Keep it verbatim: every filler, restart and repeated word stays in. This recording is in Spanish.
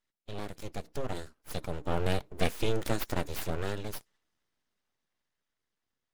La arquitectura se compone de fincas tradicionales